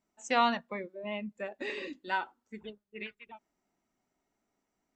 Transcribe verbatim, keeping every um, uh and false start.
poi ovviamente la si tiene diritti